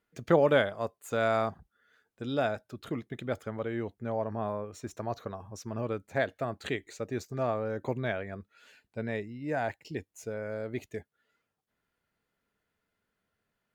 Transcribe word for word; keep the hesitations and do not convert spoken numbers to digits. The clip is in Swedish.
på det att eh, det lät otroligt mycket bättre än vad det gjort några av de här sista matcherna. Alltså man hörde ett helt annat tryck, så att just den där koordineringen, den är jäkligt eh, viktig.